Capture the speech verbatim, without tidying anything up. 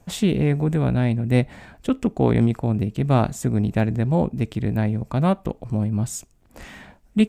しい英語ではないので、ちょっとこう読み込んでいけばすぐに誰でもできる内容かなと思います。理